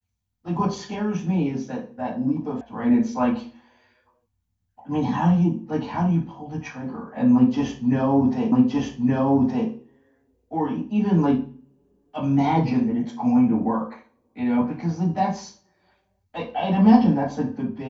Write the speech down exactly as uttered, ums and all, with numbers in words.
Like, what scares me is that that leap of right, it's like, I mean, how do you like, how do you pull the trigger and, like, just know that like, just know that or e even, like, imagine that it's going to work, you know? Because, like, that's I I'd imagine that's, like, the